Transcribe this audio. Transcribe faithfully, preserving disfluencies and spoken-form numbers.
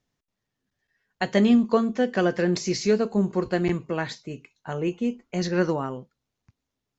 A tenir en compte que la transició de comportament plàstic a líquid és gradual.